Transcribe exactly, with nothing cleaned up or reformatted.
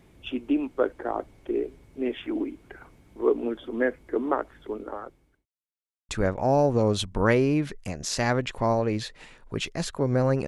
și din păcate ne și uită. Vă mulțumesc că m-ați sunat. To have all those brave and savage qualities which Esquimalt